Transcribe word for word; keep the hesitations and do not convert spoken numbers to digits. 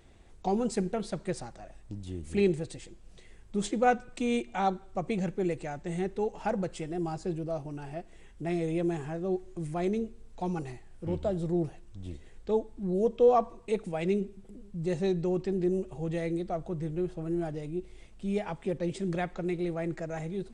Common symptoms सबके साथ आ रहा है जी, फ्ली इन्फेस्टेशन। दूसरी बात कि आप पपी घर पे लेके आते हैं तो हर बच्चे ने माँ से जुदा होना है, नए एरिया में है तो वाइनिंग कॉमन है, रोता जरूर है जी। तो वो तो आप एक वाइनिंग जैसे दो तीन दिन हो जाएंगे तो आपको धीरे धीरे समझ में आ जाएगी कि ये आपकी अटेंशन ग्रैब करने के लिए वाइन कर रहा है कि